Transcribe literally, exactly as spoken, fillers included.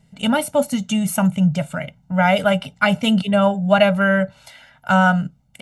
am I supposed to do something different, right? Like I think, you know, whatever um